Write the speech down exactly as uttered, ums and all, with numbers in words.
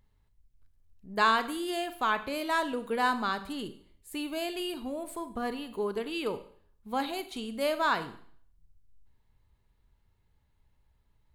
દાદીએ ફાટેલા લૂગડામાંથી સીવેલી હૂંફભરી ગોદડીઓ વહેંચી દેવાઈ.